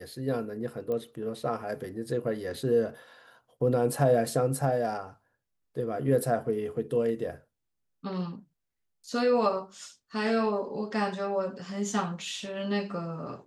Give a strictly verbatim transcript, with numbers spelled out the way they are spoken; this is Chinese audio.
也是一样的。你很多，比如说上海、北京这块也是湖南菜呀、湘菜呀，对吧？粤菜会会多一点。嗯，所以我还有我感觉我很想吃那个